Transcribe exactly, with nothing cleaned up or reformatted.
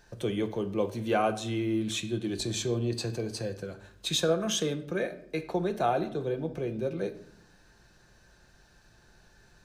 io col blog di viaggi, il sito di recensioni, eccetera eccetera, ci saranno sempre e come tali dovremo prenderle